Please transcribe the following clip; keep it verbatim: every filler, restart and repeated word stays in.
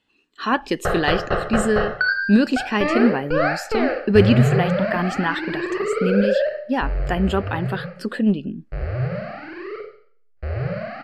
Hart jetzt vielleicht auf diese Möglichkeit hinweisen musste, über die du vielleicht noch gar nicht nachgedacht hast, nämlich, ja, deinen Job einfach zu kündigen.